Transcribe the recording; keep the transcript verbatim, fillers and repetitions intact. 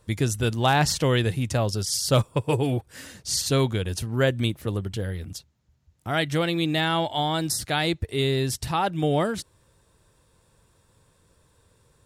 because the last story that he tells is so, so good. It's red meat for libertarians. All right, joining me now on Skype is Todd Moore.